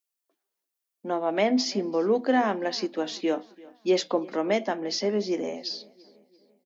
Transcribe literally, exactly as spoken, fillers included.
Novament s'involucra amb la situació i es compromet amb les seves idees.